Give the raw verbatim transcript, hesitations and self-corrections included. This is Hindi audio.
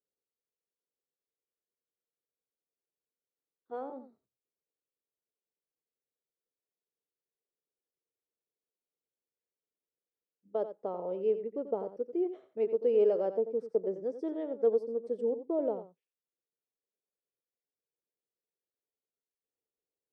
हाँ। बताओ, ये भी कोई बात होती है? मेरे को तो ये लगा था कि उसका बिजनेस चल रहा है, मतलब उसने मुझसे झूठ बोला।